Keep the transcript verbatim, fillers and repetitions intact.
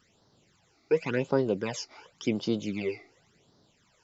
Where can I find the best Kimchi Jjigae